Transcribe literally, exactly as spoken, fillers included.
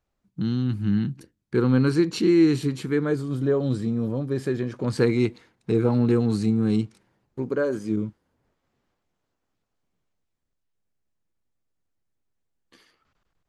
Uhum. Pelo menos a gente, a gente vê mais uns leãozinhos. Vamos ver se a gente consegue levar um leãozinho aí pro Brasil.